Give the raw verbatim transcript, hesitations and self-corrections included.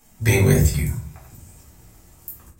be with you.